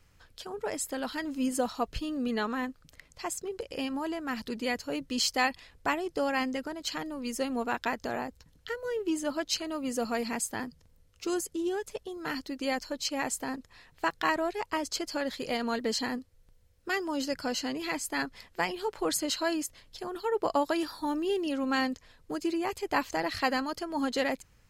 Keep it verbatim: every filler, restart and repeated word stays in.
که اون رو اصطلاحاً ویزا هاپینگ مینامن، تصمیم به اعمال محدودیت‌های بیشتر برای دارندگان چند نوع ویزای موقت دارد. اما این ویزاها چه نوع ویزاهایی هستند؟ جزئیات این محدودیت‌ها چی هستند و قراره از چه تاریخی اعمال بشن؟ من مژده کاشانی هستم و اینها پرسش‌هایی است که اونها رو با آقای حامی نیرومند، مدیریت دفتر خدمات مهاجرت